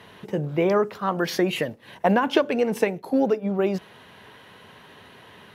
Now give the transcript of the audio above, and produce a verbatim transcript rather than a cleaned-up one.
to their conversation and not jumping in and saying, cool that you raised